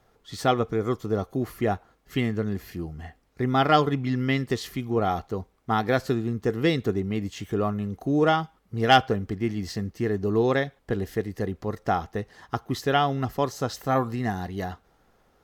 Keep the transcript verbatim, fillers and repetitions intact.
Si salva per il rotto della cuffia finendo nel fiume. Rimarrà orribilmente sfigurato, ma grazie ad un intervento dei medici che lo hanno in cura, mirato a impedirgli di sentire dolore per le ferite riportate, acquisterà una forza straordinaria.